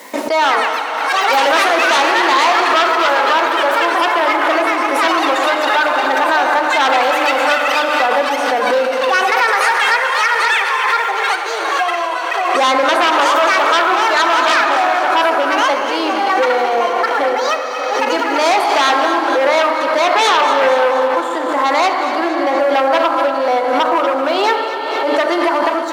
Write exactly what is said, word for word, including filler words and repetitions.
بتاعه. يعني مثلا التعليم العالي برضه برضه تسليم حتى ان انت لازم تسلم مشروع التخرج. احنا مثلا ما كانش على ايامنا مشروع التخرج في اعداد السلبيه. يعني مثلا مشروع التخرج يعمل ضغط مشروع التخرج ان انت تجيب تجيب ناس تعلمهم القرايه والكتابه وتخش امتحانات وتجيب لو نجحوا في المحور الاميه انت تنجح وتاخد